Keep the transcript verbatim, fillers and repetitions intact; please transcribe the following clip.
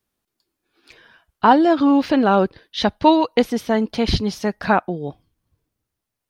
Alle rufen laut: Chapeau, es ist ein technischer K O